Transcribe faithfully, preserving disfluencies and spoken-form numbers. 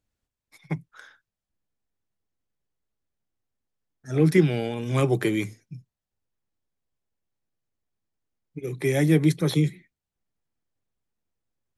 El último nuevo que vi, lo que haya visto así.